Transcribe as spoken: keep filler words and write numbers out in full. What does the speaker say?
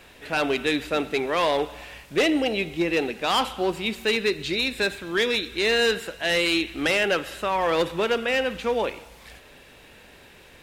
Time we do something wrong. Then when you get in the Gospels, you see that Jesus really is a man of sorrows, but a man of joy.